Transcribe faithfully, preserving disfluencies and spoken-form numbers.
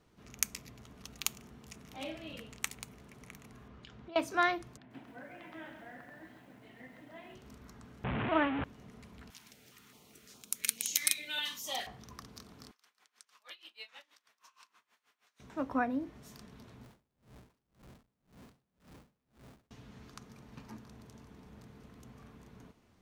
Haley. Yes, Mom? We're going to have burgers for dinner today. Why? Are you sure you're not upset? What are you doing? Recording.